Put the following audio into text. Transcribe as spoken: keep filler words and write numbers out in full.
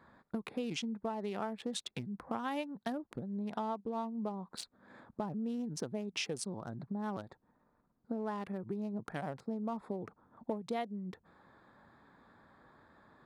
occasioned by the artist in prying open the oblong box by means of a chisel and mallet, the latter being apparently muffled or deadened.